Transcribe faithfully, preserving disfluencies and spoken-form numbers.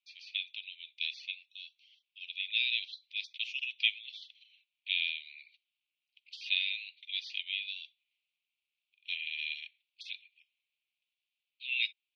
ciento noventa y cinco ordinarios. De estos últimos eh, se han recibido eh, o sea, una